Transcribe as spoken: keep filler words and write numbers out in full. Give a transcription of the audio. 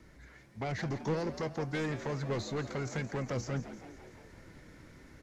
Baixa do Colo para poder em Foz do Iguaçu fazer essa implantação.